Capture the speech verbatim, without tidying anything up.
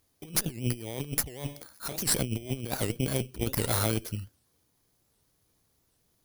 Unter dem Nionentor hat sich ein Bogen der alten Elbbrücke erhalten.